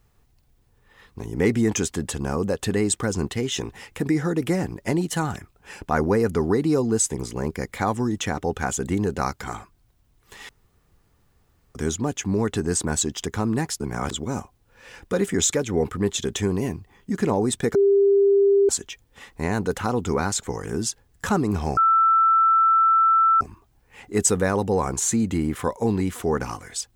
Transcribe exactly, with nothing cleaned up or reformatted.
Now, you may be interested to know that today's presentation can be heard again anytime by way of the radio listings link at calvary chapel pasadena dot com. There's much more to this message to come next now as well. But if your schedule won't permit you to tune in, you can always pick a message. And the title to ask for is Coming Home. It's available on C D for only four dollars.